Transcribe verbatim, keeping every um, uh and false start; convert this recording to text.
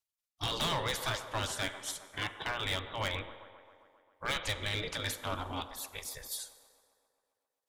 Although research projects are currently ongoing, relatively little is known about the species.